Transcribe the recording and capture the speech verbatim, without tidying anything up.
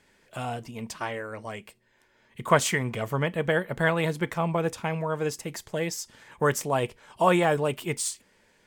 uh, the entire like equestrian government apparently has become by the time wherever this takes place, where it's like, oh yeah, like it's